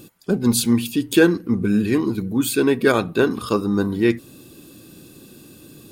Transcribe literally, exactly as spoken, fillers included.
Ad nesmekti kan belli deg ussan-agi iɛeddan xedmen yagi.